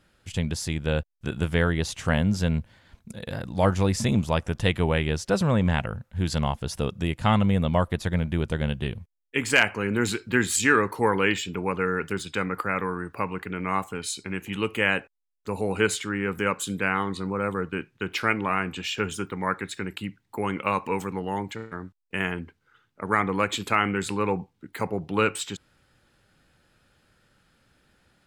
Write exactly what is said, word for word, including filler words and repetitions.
interesting to see the, the, the various trends, and it largely seems like the takeaway is, doesn't really matter who's in office. The, the economy and the markets are going to do what they're going to do. Exactly, and there's there's zero correlation to whether there's a Democrat or a Republican in office. And if you look at the whole history of the ups and downs and whatever, the, the trend line just shows that the market's going to keep going up over the long term. And around election time, there's a little a couple blips just